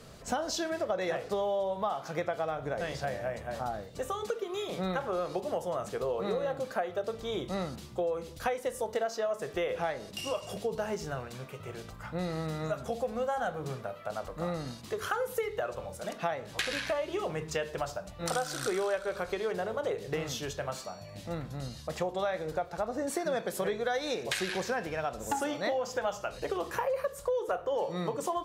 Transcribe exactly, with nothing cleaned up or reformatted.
さん週目とかでやっと、はい、まあ書けたかなぐらいでしたね。でその時に、うん、多分僕もそうなんですけど、うん、ようやく書いた時、うん、こう解説と照らし合わせて、はい、うわここ大事なのに抜けてるとか、ここ無駄な部分だったなとか、うん、で反省ってあると思うんですよね。はい、振り返りをめっちゃやってましたね。うん、正しくようやく書けるようになるまで練習してましたね。京都大学に受かった高田先生でもやっぱりそれぐらい遂行しないといけなかったってことですよね。遂行してましたね。でこの開発講座と、うん、僕その